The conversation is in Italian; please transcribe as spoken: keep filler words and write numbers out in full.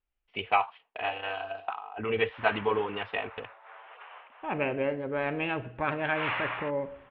eh, all'Università di Bologna sempre. Vabbè, bene, beh, almeno parlerai un sacco